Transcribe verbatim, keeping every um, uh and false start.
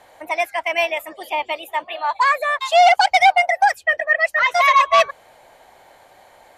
Înțeles că femeile sunt puse pe listă în prima fază și e foarte greu pentru toți și pentru bărbați.